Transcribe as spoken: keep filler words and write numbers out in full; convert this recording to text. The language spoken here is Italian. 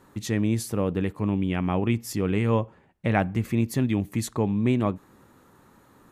Vice Ministro dell'Economia Maurizio Leo è la definizione di un fisco meno